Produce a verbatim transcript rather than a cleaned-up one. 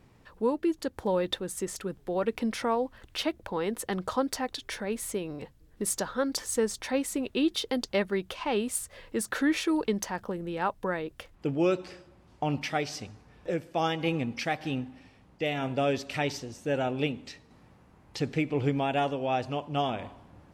will be deployed to assist with border control, checkpoints and contact tracing. Mister Hunt says tracing each and every case is crucial in tackling the outbreak. The work on tracing, of finding and tracking down those cases that are linked to people who might otherwise not know